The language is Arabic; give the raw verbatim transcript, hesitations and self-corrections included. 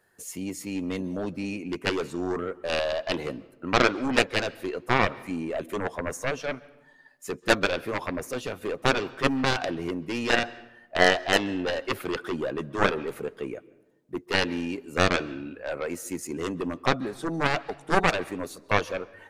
السيسي من مودي لكي يزور الهند. المرة الأولى كانت في إطار في ألفين وخمستاشر سبتمبر ألفين وخمستاشر في إطار القمة الهندية الإفريقية للدول الإفريقية. بالتالي زار الرئيس السيسي الهند من قبل، ثم أكتوبر ألفين وستاشر